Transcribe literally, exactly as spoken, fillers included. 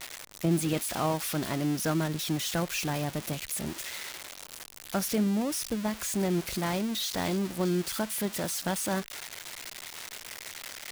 wenn sie jetzt auch von einem sommerlichen Staubschleier bedeckt sind. Aus dem moosbewachsenen kleinen Steinbrunnen tröpfelt das Wasser